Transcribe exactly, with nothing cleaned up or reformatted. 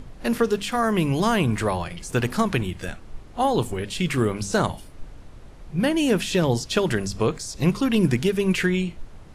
and for the charming line drawings that accompanied them, all of which he drew himself. Many of Shell's children's books, including The Giving Tree,